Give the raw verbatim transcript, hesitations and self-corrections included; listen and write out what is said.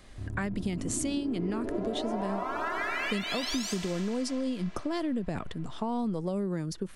I began to sing and knock the bushes about, then opened the door noisily and clattered about in the hall and the lower rooms before